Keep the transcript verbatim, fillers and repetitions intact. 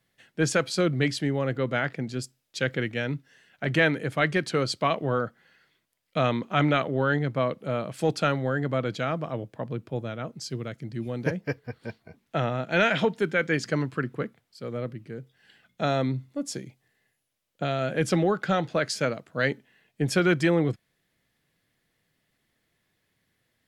This episode makes me want to go back and just check it again. Again, if I get to a spot where um, I'm not worrying about uh, full-time worrying about a job, I will probably pull that out and see what I can do one day. uh, and I hope that that day's coming pretty quick. So that'll be good. Um, let's see. Uh, it's a more complex setup, right? Instead of dealing with